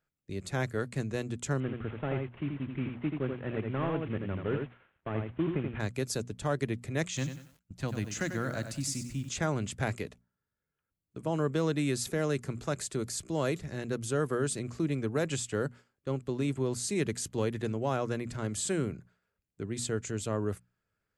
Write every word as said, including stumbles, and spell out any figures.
The attacker can then determine precise T C P sequence and acknowledgement numbers by spoofing packets at the targeted connection until they trigger a T C P challenge packet. The vulnerability is fairly complex to exploit, and observers, including the Register, don't believe we'll see it exploited in the wild anytime soon. The researchers are ref-